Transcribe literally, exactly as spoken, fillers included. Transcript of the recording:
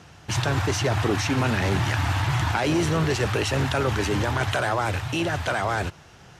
instantes se aproximan a ella. Ahí es donde se presenta lo que se llama trabar, ir a trabar.